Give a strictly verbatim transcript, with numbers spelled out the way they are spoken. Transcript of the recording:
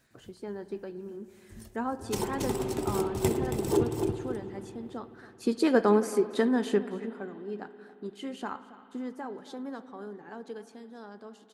实现的这个移民，然后其他的呃其他的你说提出人才签证，其实这个东西真的是不是很容易的。你至少就是在我身边的朋友拿到这个签证啊，都是